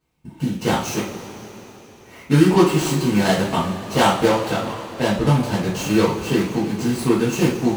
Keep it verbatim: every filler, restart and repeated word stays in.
地价税。由于过去十几年来的房价飙涨，但不动产的持有税负以及所得税负